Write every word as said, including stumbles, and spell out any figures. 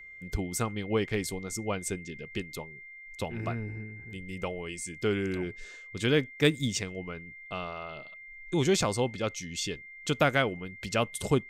图上面，我也可以说那是万圣节的变装装扮。嗯、你你懂我意思？对对 对, 对，我觉得跟以前我们呃，我觉得小时候比较局限，就大概我们比较会